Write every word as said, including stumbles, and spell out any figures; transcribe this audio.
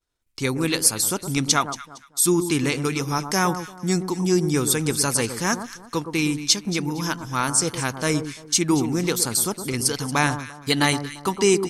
Thiếu nguyên liệu sản xuất nghiêm trọng. Dù tỷ lệ nội địa hóa cao, nhưng cũng như nhiều doanh nghiệp da giày khác, công ty trách nhiệm hữu hạn hóa dệt Hà Tây chỉ đủ nguyên liệu sản xuất đến giữa tháng ba. Hiện nay, công ty cũng